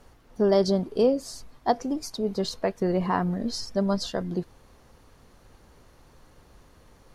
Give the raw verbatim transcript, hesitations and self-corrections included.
The legend is, at least with respect to the hammers, demonstrably false.